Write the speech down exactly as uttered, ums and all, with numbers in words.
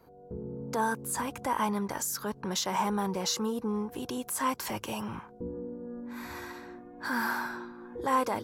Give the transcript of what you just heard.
Dort zeigte einem das rhythmische Hämmern der Schmieden, wie die Zeit verging. Leider